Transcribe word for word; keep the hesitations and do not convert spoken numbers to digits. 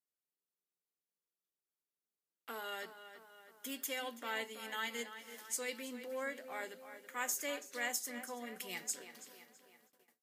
uh, detailed by the United Soybean Board are the prostate, breast, and colon cancer.